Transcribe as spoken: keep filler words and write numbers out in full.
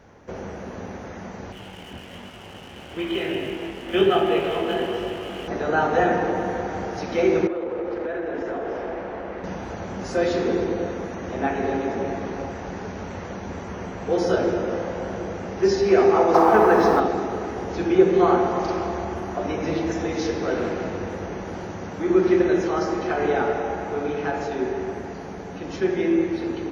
We can build up their confidence and allow them to gain the will to better themselves, socially and academically. Also, this year I was privileged enough to be a part of the Indigenous Leadership Program. We were given a task to carry out where we had to contribute to